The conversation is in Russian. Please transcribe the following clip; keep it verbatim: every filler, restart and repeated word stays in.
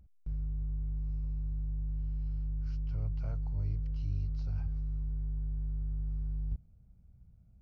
что такое птица